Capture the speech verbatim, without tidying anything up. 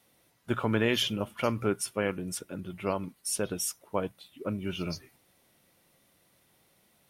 The combination of trumpets, violins and a drum set is quite unusual.